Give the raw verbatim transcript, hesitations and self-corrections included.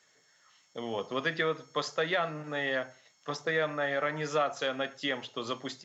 Вот, вот эти вот постоянные, постоянная иронизация над тем, что запустить